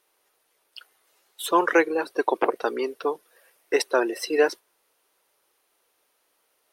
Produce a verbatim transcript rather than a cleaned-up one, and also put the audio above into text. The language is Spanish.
Son reglas de comportamiento establecidas